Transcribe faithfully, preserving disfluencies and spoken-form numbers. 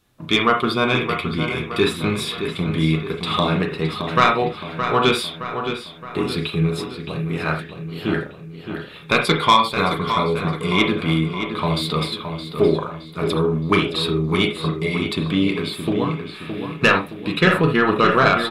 being represented. It can be a distance, it can be the time it takes to travel, or just or just basic units like we have here. That's a cost now from travel from A to B costs us four. That's our weight. So the weight from A to B is four. Now, be careful here with our graphs.